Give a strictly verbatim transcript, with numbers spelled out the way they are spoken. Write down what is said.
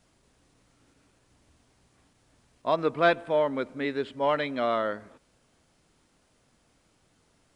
On the platform with me this morning are